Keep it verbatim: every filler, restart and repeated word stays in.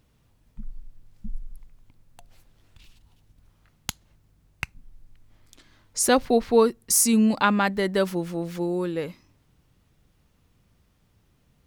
Seƒoƒo si ŋu amadede vovovowo le.